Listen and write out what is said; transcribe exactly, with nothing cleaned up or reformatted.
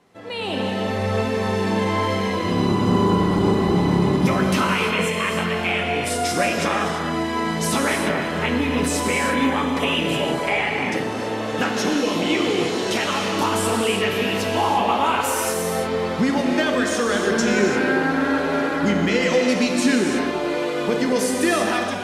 Your time is at an end, stranger. Surrender, and we will spare you a painful end. The two of you cannot possibly defeat all of us. We will never surrender to you. We may only be two, but you will still have to